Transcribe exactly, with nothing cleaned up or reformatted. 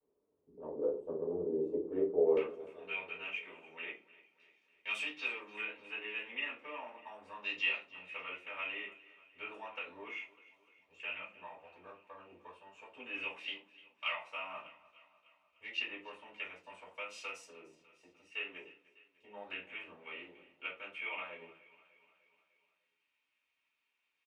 Alors, bah, tout simplement, vous allez laisser couler pour... Euh... la profondeur de nage que vous voulez. Et ensuite, euh, vous, vous allez l'animer un peu en, en faisant des jerks. Donc ça va le faire aller de droite à gauche. C'est un nerf qui va remporter pas mal de poissons, surtout des orphies. Alors ça, vu que c'est des poissons qui restent en surface, ça c'est celle qui mordait le plus. Donc vous voyez, la peinture là, elle est...